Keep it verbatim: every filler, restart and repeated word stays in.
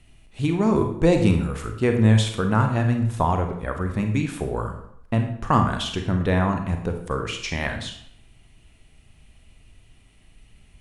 He wrote begging her forgiveness for not having thought of everything before and promised to come down at the first chance.